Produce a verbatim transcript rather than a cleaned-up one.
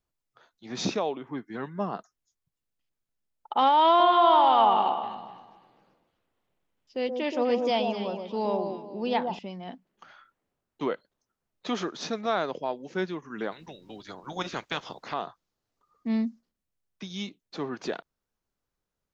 你的效率会比别人慢。哦，所以这时候会建议我做无氧训练。对，就是现在的话，无非就是两种路径。如果你想变好看，嗯，第一就是减。